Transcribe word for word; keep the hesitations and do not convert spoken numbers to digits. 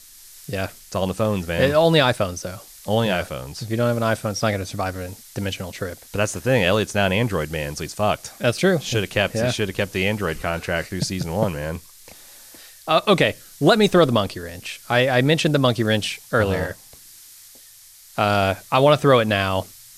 Yeah. It's all on the phones, man. It, only iPhones, though. Only yeah. iPhones. If you don't have an iPhone, it's not going to survive a dimensional trip. But that's the thing. Elliot's now an Android man, so he's fucked. That's true. Should have kept. Yeah. He should have kept the Android contract through season one, man. Uh, okay, let me throw the monkey wrench. I, I mentioned the monkey wrench earlier. Uh-huh. Uh, I want to throw it now.